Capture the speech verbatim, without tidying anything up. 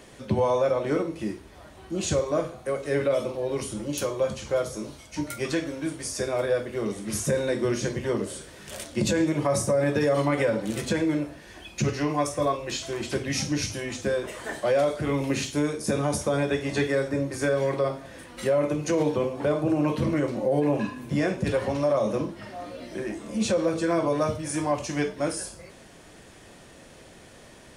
Dualar alıyorum ki inşallah evladım olursun, inşallah çıkarsın. Çünkü gece gündüz biz seni arayabiliyoruz, biz seninle görüşebiliyoruz. Geçen gün hastanede yanıma geldin. Geçen gün çocuğum hastalanmıştı, işte düşmüştü, işte ayağı kırılmıştı. Sen hastanede gece geldin, bize orada yardımcı oldun. Ben bunu unutur muyum oğlum diyen telefonlar aldım. Ee, İnşallah Cenab-ı Allah bizi mahcup etmez.